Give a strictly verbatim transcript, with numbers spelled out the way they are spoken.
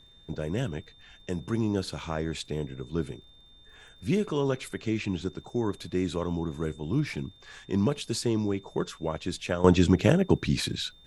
and dynamic and bringing us a higher standard of living. Vehicle electrification is at the core of today's automotive revolution in much the same way quartz watches challenges mechanical pieces.